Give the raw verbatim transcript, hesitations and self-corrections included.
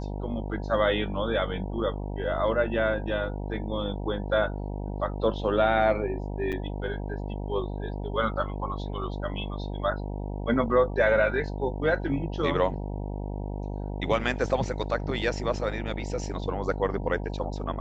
así como pensaba ir, ¿no? De aventura, porque ahora ya, ya tengo en cuenta el factor solar, este, diferentes tipos, este, bueno, también conociendo los caminos y demás. Bueno, bro, te agradezco, cuídate mucho. Sí, bro. Igualmente estamos en contacto y ya si vas a venir me avisas, si nos ponemos de acuerdo y por ahí te echamos una mano.